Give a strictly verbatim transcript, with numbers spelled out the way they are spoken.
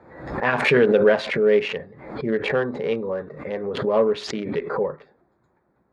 After the Restoration, he returned to England and was well received at court.